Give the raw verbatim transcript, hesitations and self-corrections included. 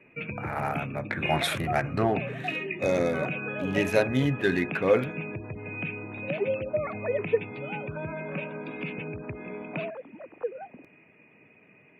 Ma ma plus grande fille maintenant, heu, les amis de l'école